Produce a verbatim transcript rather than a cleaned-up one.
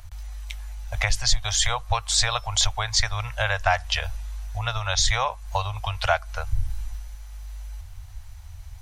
Aquesta situació pot ser la conseqüència d'un heretatge, una donació o d'un contracte.